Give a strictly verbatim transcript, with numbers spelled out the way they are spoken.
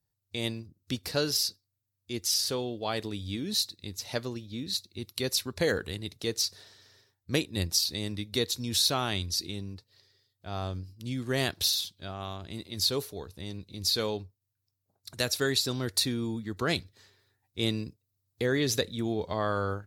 And because it's so widely used, it's heavily used, it gets repaired and it gets maintenance and it gets new signs and um, new ramps uh, and, and so forth. And, and so that's very similar to your brain. In areas that you are